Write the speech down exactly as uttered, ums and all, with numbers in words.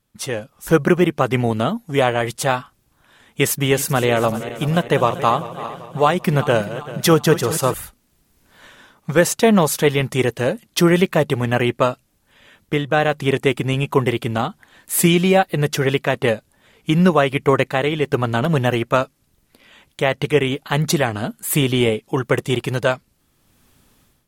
ഫെബ്രുവരി പതിമൂന്ന് വ്യാഴാഴ്ച. S B S Malayalam ഇന്നത്തെ വാർത്ത വായിക്കുന്നത് ജോജോ ജോസഫ്. വെസ്റ്റേൺ ഓസ്ട്രേലിയൻ തീരത്ത് ചുഴലിക്കാറ്റ് മുന്നറിയിപ്പ്. പിൽബാര തീരത്തേക്ക് നീങ്ങിക്കൊണ്ടിരിക്കുന്ന സീലിയ എന്ന ചുഴലിക്കാറ്റ് ഇന്ന് വൈകിട്ടോടെ കരയിലെത്തുമെന്നാണ് മുന്നറിയിപ്പ്. കാറ്റഗറി അഞ്ചിലാണ് സീലിയെ ഉൾപ്പെടുത്തിയിരിക്കുന്നത്.